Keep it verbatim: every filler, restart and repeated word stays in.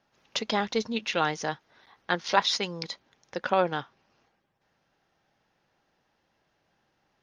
took out his neutralizer, and flash-singed the coroner.